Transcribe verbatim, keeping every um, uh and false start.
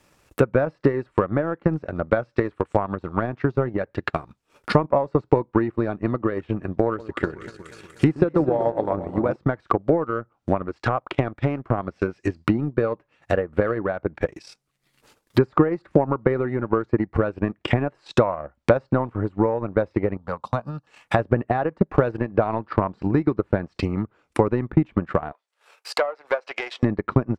The best days for Americans and the best days for farmers and ranchers are yet to come. Trump also spoke briefly on immigration and border security. He said the wall along the U S Mexico border, one of his top campaign promises, is being built at a very rapid pace. Disgraced former Baylor University president Kenneth Starr, best known for his role investigating Bill Clinton, has been added to President Donald Trump's legal defense team for the impeachment trial. Starr's investigation into Clinton's